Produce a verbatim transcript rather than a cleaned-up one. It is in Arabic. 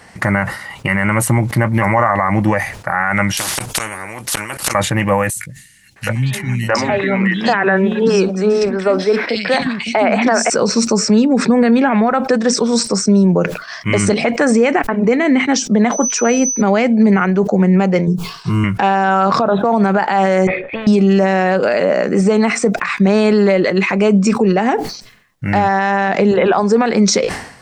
انا يعني انا مثلا ممكن ابني عماره على عمود واحد، انا مش هحط عمود في المدخل عشان يبقى واسع. ده ده ايوه ممكن فعلا، دي دي بالظبط دي الفكره. آه احنا بس اسس تصميم، وفنون جميله عماره بتدرس اسس تصميم برضه، بس امم الحته الزياده عندنا ان احنا ش- بناخد شويه مواد من عندكم من مدني. امم آه خرسانه بقى، ستيل، آه، ازاي نحسب احمال ال- الحاجات دي كلها. امم آه ال- الانظمه الانشائيه